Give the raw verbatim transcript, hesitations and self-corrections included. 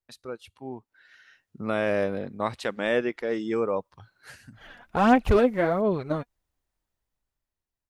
para tipo né, Norte América e Europa. Ah, que legal. Não,